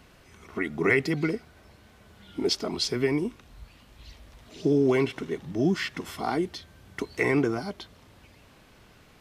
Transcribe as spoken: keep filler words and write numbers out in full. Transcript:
Regrettably, Mister Museveni, who went to the bush to fight to end that,